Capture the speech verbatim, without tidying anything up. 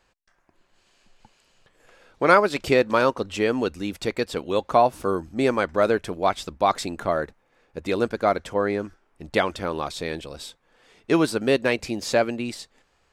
When I was a kid, my Uncle Jim would leave tickets at will call for me and my brother to watch the boxing card at the Olympic Auditorium in downtown Los Angeles. It was the mid nineteen seventies,